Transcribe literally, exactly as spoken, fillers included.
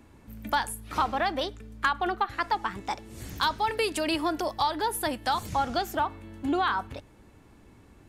बस खबर बे आपण को हाथ पाहंतारे। आपण भी जोड़ी होंतु अर्गस सहित अर्गस रो नुआ अपरे।